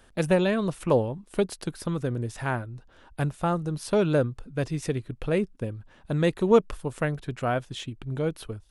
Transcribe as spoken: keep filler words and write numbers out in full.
As they lay on the floor, Fritz took some of them in his hand, and found them so limp that he said he could plait them, and make a whip for Frank to drive the sheep and goats with.